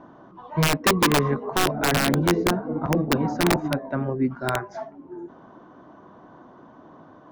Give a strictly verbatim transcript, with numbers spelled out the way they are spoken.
Ntiyategereje ko arangiza ahubwo yahise amufata mubiganza